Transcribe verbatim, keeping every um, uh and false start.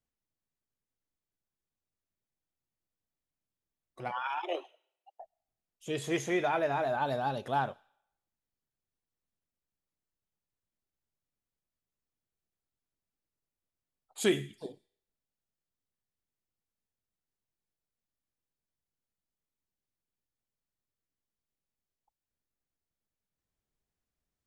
Claro. Sí, sí, sí, dale, dale, dale, dale, claro. Sí, sí.